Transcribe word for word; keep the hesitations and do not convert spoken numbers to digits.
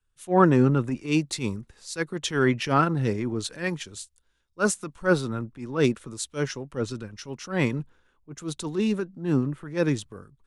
Forenoon of the eighteenth, Secretary John Hay was anxious lest the president be late for the special presidential train, which was to leave at noon for Gettysburg.